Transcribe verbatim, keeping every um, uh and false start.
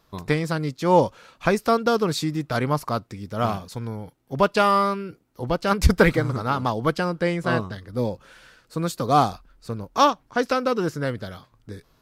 うん、店員さんに一応ハイスタンダードの シーディー ってありますかって聞いたら、うん、そのおばちゃんおばちゃんって言ったらいけんのかな、うん、まあおばちゃんの店員さんやったんやけど、うん、その人がそのあハイスタンダードですねみたいなで